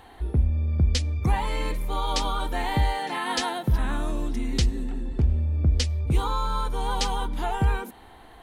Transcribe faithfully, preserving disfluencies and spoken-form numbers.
Grateful that I found you. You're the perfect.